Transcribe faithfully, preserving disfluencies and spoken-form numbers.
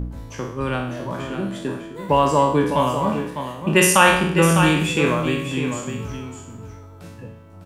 çok öğrenmeye başladım. İşte bazı algoritmalar var. Bir de scikit-learn diye bir şey var. Belki duyuyorsunuz.